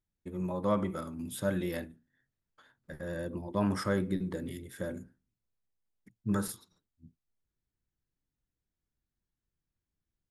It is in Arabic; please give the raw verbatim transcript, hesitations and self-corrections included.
الموضوع بيبقى مسلي يعني. آه، الموضوع مشيق جدا يعني فعلا. بس